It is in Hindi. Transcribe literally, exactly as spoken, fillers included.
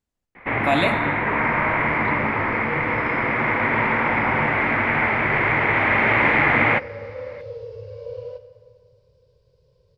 काले।